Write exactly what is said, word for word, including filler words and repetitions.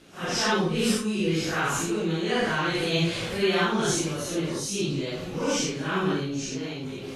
Facciamo defluire il traffico in maniera tale che creiamo una situazione possibile. Poi c'è il dramma degli incidenti.